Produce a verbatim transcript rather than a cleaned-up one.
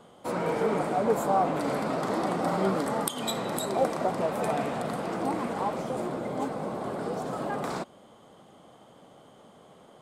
Alle Farben. Auch butterfrei.